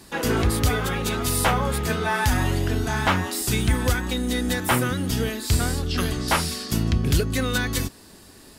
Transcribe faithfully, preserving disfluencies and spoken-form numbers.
Experience souls collide, collide. See you rocking in that sundress, sundress. Looking like a